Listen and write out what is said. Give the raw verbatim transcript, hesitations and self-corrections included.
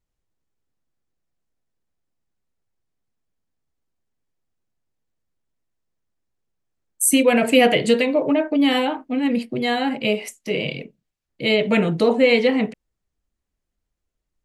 Sí, bueno, fíjate, yo tengo una cuñada, una de mis cuñadas, este, eh, bueno, dos de ellas